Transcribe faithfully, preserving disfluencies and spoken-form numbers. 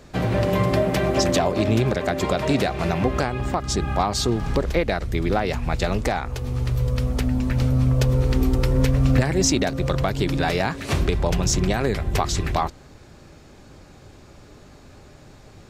Sejauh ini mereka juga tidak menemukan vaksin palsu beredar di wilayah Majalengka. Dari sidak di berbagai wilayah, B P O M mensinyalir vaksin palsu